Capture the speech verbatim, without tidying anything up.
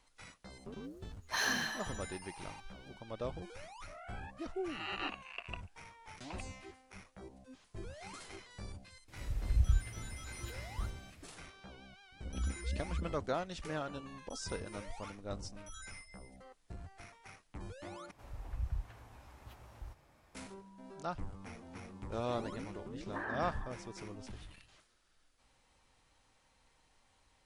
Machen wir den Weg lang. Wo kommen wir da hoch? Juhu! Ich kann mich mir doch gar nicht mehr an den Boss erinnern von dem Ganzen. Na? Ja, dann gehen wir doch nicht lang. Ach, das wird aber lustig.